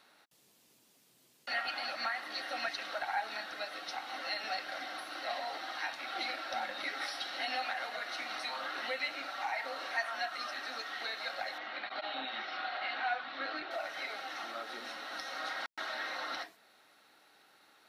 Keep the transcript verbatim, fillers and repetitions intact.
And everything reminds me so much of what I went through as a child, and like I'm so happy for you and proud of you. And no matter what you do, living idle has nothing to do with where your life is gonna go. And I really love you. I love you.